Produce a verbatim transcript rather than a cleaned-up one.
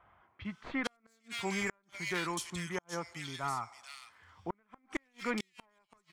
빛이라는 동일한 주제로 준비하였습니다. 오늘 함께 읽은 이사야서